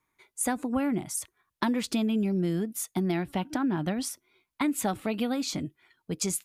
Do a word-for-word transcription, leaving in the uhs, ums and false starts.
self-awareness, understanding your moods and their effect on others, and self-regulation, which is